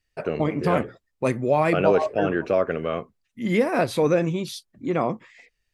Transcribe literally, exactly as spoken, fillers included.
at that point in time. Yeah. Like, why? I know which pond you're talking about. Yeah. So then he's, you know,